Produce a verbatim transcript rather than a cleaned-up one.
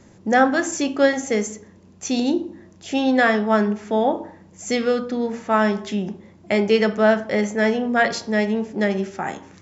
Number Sequence is T three nine one four zero two five G and date of birth is nineteen March nineteen ninety five.